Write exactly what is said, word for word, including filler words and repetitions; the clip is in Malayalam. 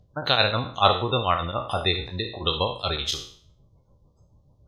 കാരണം അർബുദമാണെന്ന് അദ്ദേഹത്തിന്റെ കുടുംബം അറിയിച്ചു.